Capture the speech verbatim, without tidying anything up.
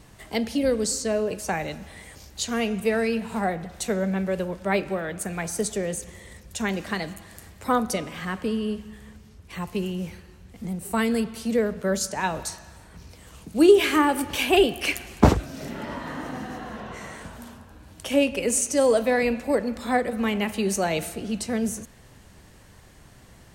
And Peter was so excited, trying very hard to remember the right words. And my sister is trying to kind of prompt him, happy, happy. And then finally, Peter burst out, "We have cake." Cake is still a very important part of my nephew's life. He turns